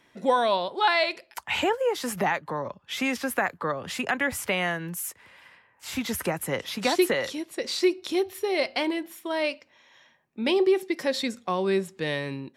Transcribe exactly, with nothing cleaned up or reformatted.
girl. Like, Haley is just that girl. She is just that girl. She understands. She just gets it. She gets she it. She gets it. She gets it. And it's like, maybe it's because she's always been